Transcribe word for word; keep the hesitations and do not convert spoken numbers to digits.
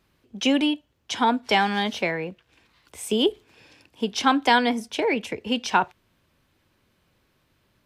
Judy chomped down on a cherry. See? He chomped down on his cherry tree. He chopped